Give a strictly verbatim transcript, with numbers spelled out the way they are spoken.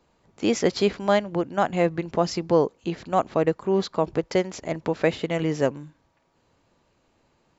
this achievement would not have been possible if not for the crew's competence and professionalism